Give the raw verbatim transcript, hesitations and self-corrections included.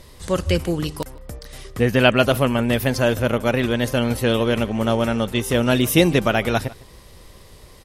transporte público. Desde la plataforma en defensa del ferrocarril ven este anuncio del gobierno como una buena noticia, un aliciente para que la gente